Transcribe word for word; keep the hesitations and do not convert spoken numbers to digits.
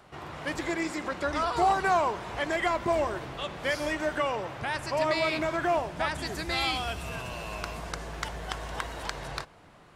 They took it easy for thirty-four, oh. no, and they got bored. Oops. They didn't leave their goal. Pass it oh, to I me. Want another goal. Pass Fuck it you. to me. Oh,